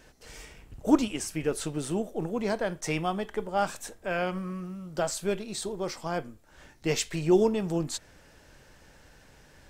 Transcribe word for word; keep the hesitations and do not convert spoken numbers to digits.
Rudi ist wieder zu Besuch und Rudi hat ein Thema mitgebracht, ähm, das würde ich so überschreiben. Der Spion im Wohnzimmer.